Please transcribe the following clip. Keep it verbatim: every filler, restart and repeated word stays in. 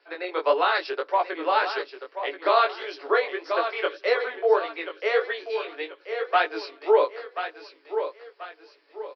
the name of Elijah, the prophet Elijah, and God used ravens to feed him every morning and every evening by this brook.